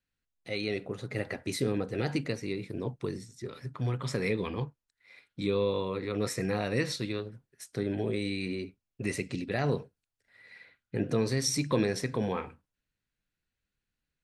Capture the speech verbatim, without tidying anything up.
Ella mi curso que era capísimo en matemáticas y yo dije, no, pues yo, es como una cosa de ego, ¿no? Yo, yo no sé nada de eso, yo estoy muy desequilibrado. Entonces sí comencé como a,